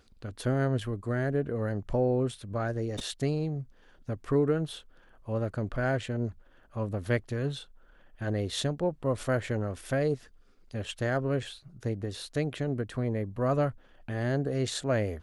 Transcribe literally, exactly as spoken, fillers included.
The terms were granted or imposed by the esteem, the prudence, or the compassion of the victors, and a simple profession of faith established the distinction between a brother and a slave.